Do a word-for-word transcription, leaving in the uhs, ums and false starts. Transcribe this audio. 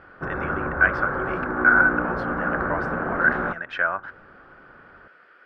in the Elite Ice Hockey League and also then across the water in the N H L.